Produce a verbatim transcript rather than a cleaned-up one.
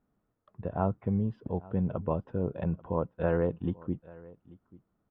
The alchemist opened a bottle and poured a red liquid.